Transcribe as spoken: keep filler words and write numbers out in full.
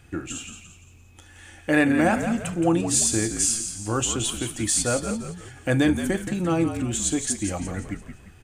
And in Matthew twenty-six, verses fifty-seven, and then fifty-nine through sixty, I'm going to be